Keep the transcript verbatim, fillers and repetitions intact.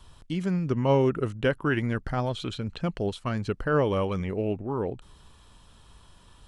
Even the mode of decorating their palaces and temples finds a parallel in the Old World.